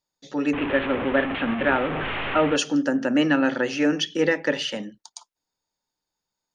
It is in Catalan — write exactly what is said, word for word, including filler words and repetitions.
polítiques del govern central, el descontentament a les regions era creixent.